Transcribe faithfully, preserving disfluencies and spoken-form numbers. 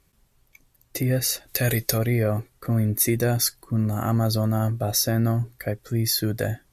Ties teritorio koincidas kun la Amazona Baseno kaj pli sude.